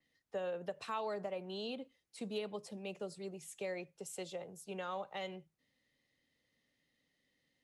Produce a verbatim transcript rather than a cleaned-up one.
the the power that I need to be able to make those really scary decisions, you know? And